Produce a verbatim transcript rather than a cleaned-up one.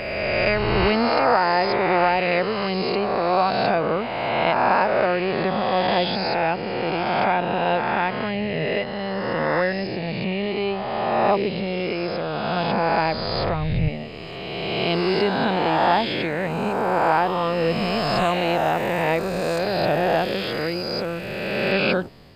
every Wednesday ride. We ride it every Wednesday through October at five thirty at different locations throughout the city to try to promote hiking, fitness, and awareness in the community. Healthy communities are a much more vibrant, strong community. And we did some of these last year, and he would ride along with me and tell me about the neighborhood, or tell me about the streets, or, or